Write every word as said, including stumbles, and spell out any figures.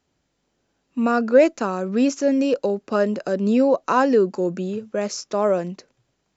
Margretta recently opened a new Alu Gobi restaurant.